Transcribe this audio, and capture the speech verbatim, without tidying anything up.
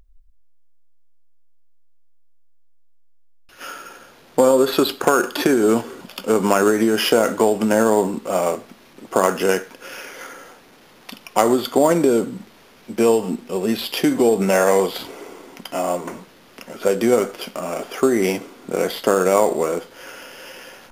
Well, this is part two of my Radio Shack Golden Arrow uh, project. I was going to build at least two golden arrows, um, because I do have th uh, three that I started out with.